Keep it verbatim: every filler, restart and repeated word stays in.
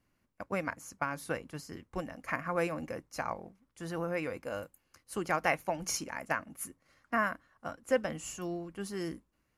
未满十八岁就是不能看，他会用一个胶，就是会会有一个塑胶袋封起来这样子。那呃这本书就是